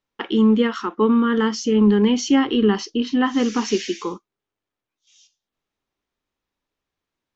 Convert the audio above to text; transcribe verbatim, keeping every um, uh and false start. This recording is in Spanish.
India, Japón, Malasia, Indonesia y las islas del Pacífico.